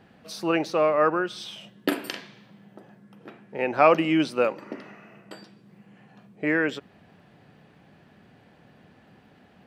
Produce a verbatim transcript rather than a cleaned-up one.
slitting saw arbors and how to use them. Here's